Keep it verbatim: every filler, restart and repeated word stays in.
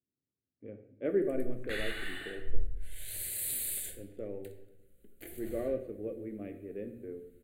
Yeah, everybody wants their life to be joyful. And so, regardless of what we might get into,